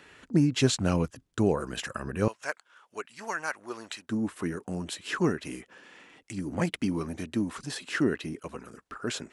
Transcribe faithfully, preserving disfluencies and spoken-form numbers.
me just now at the door, Mister Armadale, that what you are not willing to do for your own security, you might be willing to do for the security of another person.